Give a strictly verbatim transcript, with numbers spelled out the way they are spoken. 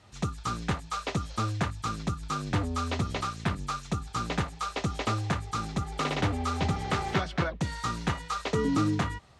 Flashback.